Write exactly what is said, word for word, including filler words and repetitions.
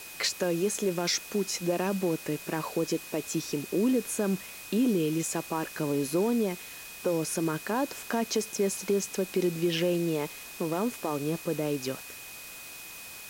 что если ваш путь до работы проходит по тихим улицам или лесопарковой зоне, то самокат в качестве средства передвижения вам вполне подойдет.